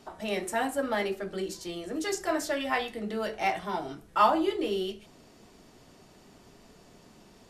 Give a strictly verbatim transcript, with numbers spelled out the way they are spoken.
paying tons of money for bleach jeans. I'm just going to show you how you can do it at home. All you need